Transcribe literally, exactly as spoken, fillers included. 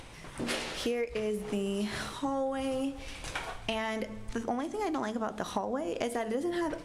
Here is the hallway, and the only thing I don't like about the hallway is that it doesn't have